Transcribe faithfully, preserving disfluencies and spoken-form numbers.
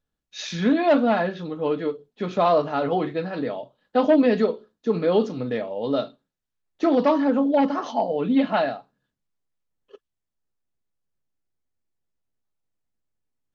十月份还是什么时候就就刷到他，然后我就跟他聊，但后面就就没有怎么聊了。就我当时说，哇，他好厉害啊！